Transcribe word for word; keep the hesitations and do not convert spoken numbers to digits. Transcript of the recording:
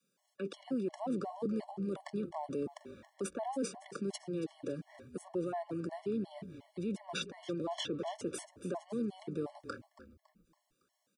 Океан его голодный обморок не падает. Постаралась отдохнуть Нелида, забывая на мгновение, видимо, что ее младший братец давно не ребенок.